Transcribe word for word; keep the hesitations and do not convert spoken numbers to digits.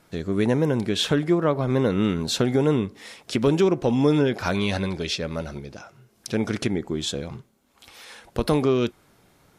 네, 그 왜냐면은 그 설교라고 하면은 설교는 기본적으로 본문을 강의하는 것이야만 합니다. 저는 그렇게 믿고 있어요. 보통 그